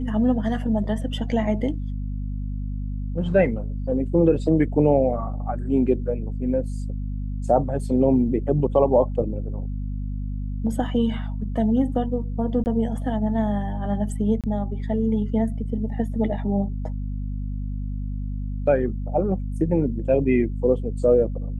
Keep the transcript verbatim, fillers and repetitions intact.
بيتعاملوا معانا في المدرسة بشكل عادل؟ مش دايما، يعني في مدرسين بيكونوا عادلين جدا، وفي ناس ساعات بحس انهم بيحبوا طلبة اكتر من غيرهم. ده صحيح، والتمييز برضو برضو ده بيأثر علينا، على نفسيتنا، وبيخلي في ناس كتير بتحس بالإحباط. طيب، هل حسيت انك بتاخدي فرص متساوية في